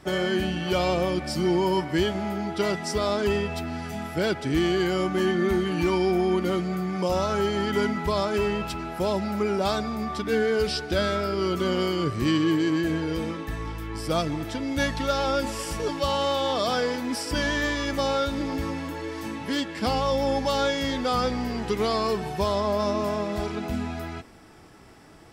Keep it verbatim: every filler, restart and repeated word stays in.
Ja, zur Winterzeit fährt er Millionen Meilen weit vom Land der Sterne her. Sankt Niklas war ein Seemann, wie kaum ein anderer war.